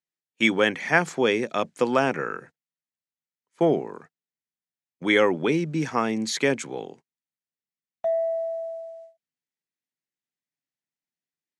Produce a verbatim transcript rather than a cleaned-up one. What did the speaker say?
He went halfway up the ladder. four. We are way behind schedule.